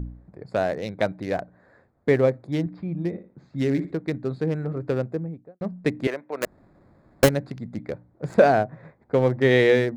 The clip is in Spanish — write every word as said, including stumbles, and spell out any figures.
o sea, en cantidad. Pero aquí en Chile sí he visto que entonces en los restaurantes mexicanos te quieren poner una chiquitica. O sea, como que